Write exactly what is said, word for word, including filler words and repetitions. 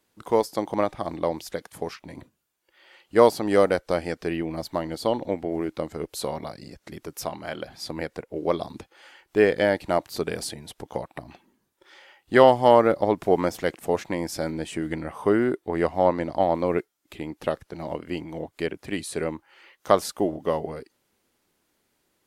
podcasten kommer att handla om släktforskning. Jag som gör detta heter Jonas Magnusson och bor utanför Uppsala i ett litet samhälle som heter Åland. Det är knappt så det syns på kartan. Jag har hållit på med släktforskning sedan tjugohundrasju och jag har mina anor kring trakterna av Vingåker, Tryserum, Karlskoga och